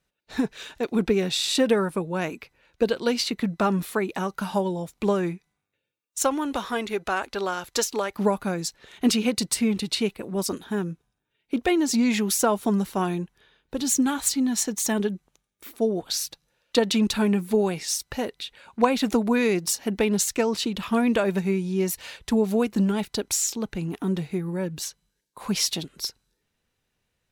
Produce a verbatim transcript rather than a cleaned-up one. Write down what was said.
It would be a shitter of a wake, but at least you could bum free alcohol off Blue. Someone behind her barked a laugh just like Rocco's, and she had to turn to check it wasn't him. He'd been his usual self on the phone, but his nastiness had sounded forced. Judging tone of voice, pitch, weight of the words had been a skill she'd honed over her years to avoid the knife tip slipping under her ribs. Questions.